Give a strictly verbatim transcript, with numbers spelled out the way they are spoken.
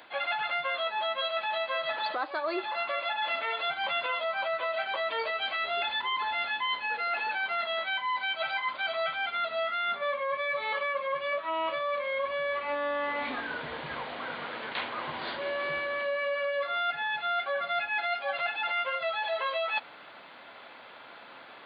Pasa, uy.